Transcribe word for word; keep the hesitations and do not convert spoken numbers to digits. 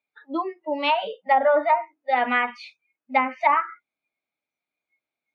d'un pomell de roses de maig, de sa